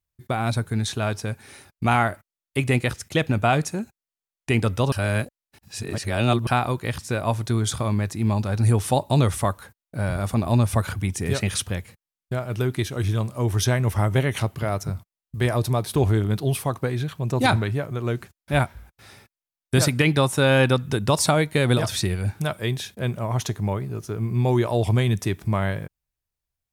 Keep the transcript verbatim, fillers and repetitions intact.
bij aan zou kunnen sluiten. Maar ik denk echt klep naar buiten. Ik denk dat dat... Uh, ga ook echt uh, af en toe eens gewoon met iemand uit een heel va- ander vak... Uh, van een ander vakgebied is ja. in gesprek. Ja, het leuke is als je dan over zijn of haar werk gaat praten... ben je automatisch toch weer met ons vak bezig. Want dat ja. is een beetje ja, dat leuk. Ja. Dus ja. ik denk dat, uh, dat dat zou ik uh, willen ja. adviseren. Nou, eens. En uh, hartstikke mooi. Dat een uh, mooie algemene tip. Maar